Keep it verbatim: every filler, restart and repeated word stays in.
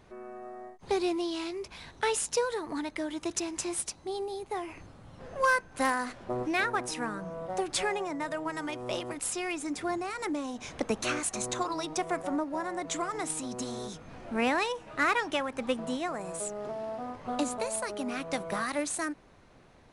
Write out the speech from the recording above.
But in the end, I still don't want to go to the dentist. Me neither. What the? Now what's wrong? They're turning another one of my favorite series into an anime, but the cast is totally different from the one on the drama C D. Really? I don't get what the big deal is. Is this like an act of God or something?